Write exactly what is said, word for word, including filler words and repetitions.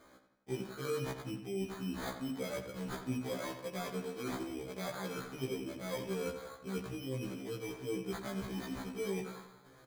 encourage people to speak up and speak out about their diversity, about how they're feeling, about where, where people and where they feel this conversation should go.